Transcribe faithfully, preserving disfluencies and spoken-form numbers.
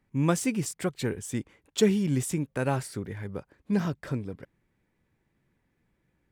ꯃꯁꯤꯒꯤ ꯁ꯭ꯇ꯭ꯔꯛꯆꯔ ꯑꯁꯤ ꯆꯍꯤ ꯂꯤꯁꯤꯡ ꯇꯔꯥ ꯁꯨꯔꯦ ꯍꯥꯏꯕ ꯅꯍꯥꯛ ꯈꯪꯂꯕ꯭ꯔꯥ?